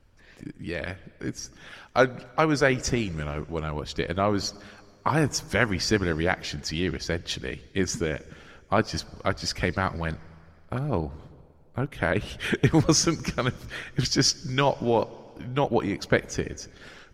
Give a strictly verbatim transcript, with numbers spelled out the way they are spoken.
Yeah, it's. I I was eighteen when I when I watched it, and I was I had a very similar reaction to you. Essentially, is that I just I just came out and went, oh, okay. It wasn't kind of. It was just not what not what you expected.